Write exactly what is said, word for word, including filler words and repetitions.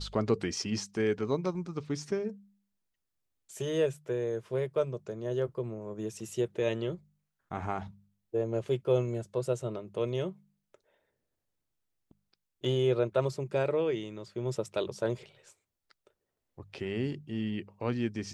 ¿Cuánto te hiciste? ¿De dónde a dónde te fuiste? Sí, este, fue cuando tenía yo como diecisiete años. Ajá. Eh, me fui con mi esposa a San Antonio y rentamos un carro y nos fuimos hasta Los Ángeles. Ok. Y oye,